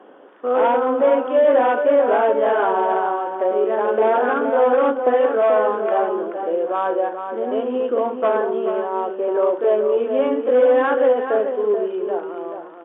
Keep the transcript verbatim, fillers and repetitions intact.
Donde quiera que vaya, te irán dando los perros, donde que vaya, de mi compañía, que lo que en mi vientre ha de ser tu vida.